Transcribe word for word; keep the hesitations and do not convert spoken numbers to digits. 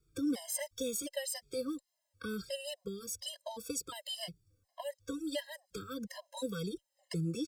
तुम ऐसा कैसे कर सकते हो? आखिर ये बॉस की ऑफिस पार्टी है और तुम यहाँ दाग धब्बों वाली गंदी